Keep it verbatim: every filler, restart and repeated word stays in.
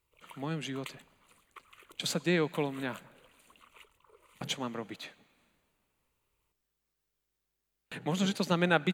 v mojom živote. Čo sa deje okolo mňa a čo mám robiť. Možno, že to znamená byť